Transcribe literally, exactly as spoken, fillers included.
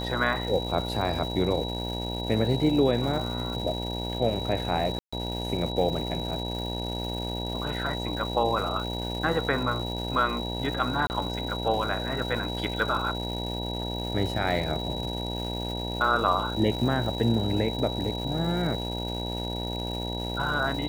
ใช่ไหมยุโรปครับใช่ครับยุโรปเป็นประเทศที่รวยมากแบบธงคล้ายๆสิงคโปร์เหมือนกันครับคล้ายๆสิงคโปร์เหรอน่าจะเป็นเมืองเมืองยึดอำนาจของสิงคโปร์แหละน่าจะเป็นอังกฤษหรือเปล่าครับไม่ใช่ครับผมอ่าเหรอเล็กมากครับเป็นเมืองเล็กแบบเล็กมากอ่าอันนี้